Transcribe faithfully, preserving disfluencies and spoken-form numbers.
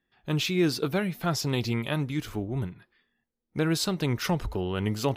and she is a very fascinating and beautiful woman. There is something tropical and exotic